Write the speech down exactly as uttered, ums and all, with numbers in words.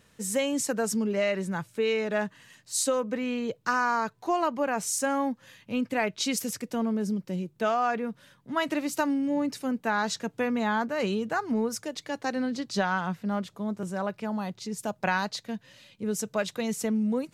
presença das mulheres na feira, sobre a colaboração entre artistas que estão no mesmo território. Uma entrevista muito fantástica, permeada aí da música de Catarina de Já. Afinal de contas, ela que é uma artista prática, e você pode conhecer muito